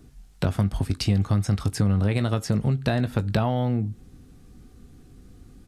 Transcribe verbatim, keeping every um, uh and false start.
Davon profitieren Konzentration und Regeneration und deine Verdauung